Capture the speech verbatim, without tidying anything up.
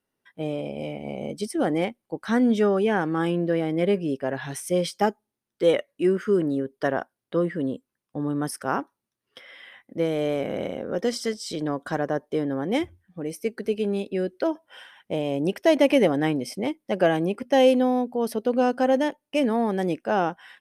えー実はね、こう感情やマインドやエネルギーから発生したっていうふうに言ったら、どういうふうに思いますか？で、私たちの体っていうのはね、ホリスティック的に言うと、えー肉体だけではないんですね。だから肉体のこう外側からだけの何か